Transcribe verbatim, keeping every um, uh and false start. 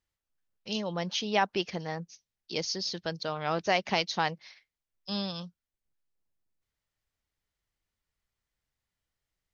因为我们去亚庇可能也是十分钟，然后再开船。嗯